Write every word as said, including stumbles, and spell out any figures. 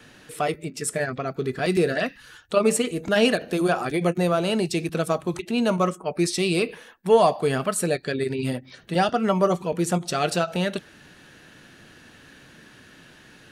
Five inches का यहाँ पर आपको दिखाई दे रहा है। तो हम इसे इतना ही रखते हुए आगे बढ़ने वाले हैं। नीचे की तरफ आपको कितनी नंबर ऑफ कॉपीज चाहिए वो आपको यहाँ पर सिलेक्ट कर लेनी है। तो यहाँ पर नंबर ऑफ कॉपीज हम चार चाहते हैं, तो